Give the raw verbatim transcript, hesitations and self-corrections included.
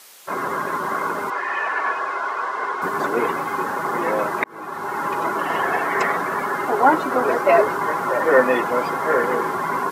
Yeah. Well, why don't you go get that? Here it is. Here it is.